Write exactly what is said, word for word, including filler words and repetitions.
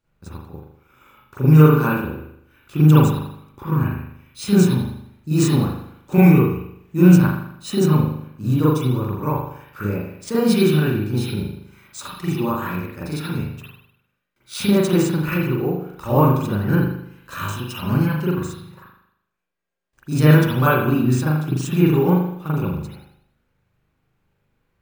사고, 봉열가리, 김종석, 프로날, 신성우, 이승원, 공유리, 윤상, 신성우, 이덕진 거로 그의 센세이션을 일으킨 시민 서태지와 아이들까지 참여했죠. 신해철에서는 타이틀고 더 늦기 전에는 가수 정원이 함께 불렀습니다. 이제는 정말 우리 일상 깊숙이 들어온 환경 문제.